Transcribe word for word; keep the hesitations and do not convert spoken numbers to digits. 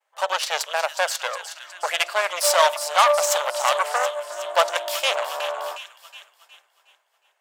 published his manifesto, where he declared himself not a cinematographer, but a king.